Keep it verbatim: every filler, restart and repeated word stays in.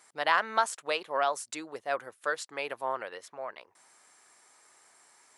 Madame must wait or else do without her first maid of honor this morning.